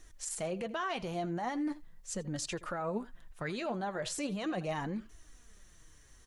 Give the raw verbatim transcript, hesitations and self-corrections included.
"Say good-bye to him, then," said Mister Crow, "for you'll never see him again."